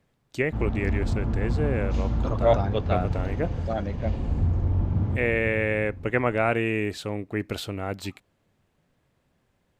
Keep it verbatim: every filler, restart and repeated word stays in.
Chi è quello di Rio Estese? Rocca Botanica. Botanica. E perché magari sono quei personaggi